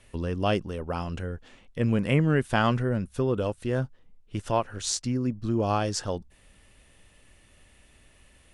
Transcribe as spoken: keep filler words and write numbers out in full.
lay lightly around her, and when Amory found her in Philadelphia, he thought her steely blue eyes held